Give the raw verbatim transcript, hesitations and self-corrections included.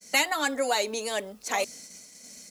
แน่นอนรวยมีเงินใช้